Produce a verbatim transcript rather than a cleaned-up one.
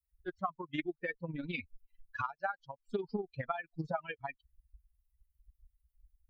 트럼프 미국 대통령이 가자 접수 후 개발 구상을 밝혔습니다.